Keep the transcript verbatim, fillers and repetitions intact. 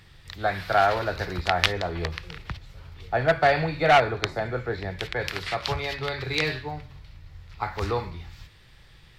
la entrada o el aterrizaje del avión. A mí me parece muy grave lo que está haciendo el presidente Petro. Está poniendo en riesgo a Colombia.